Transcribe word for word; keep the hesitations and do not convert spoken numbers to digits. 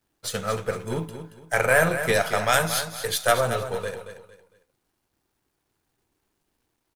nacional perdut arrel que Hamas estava en el poder.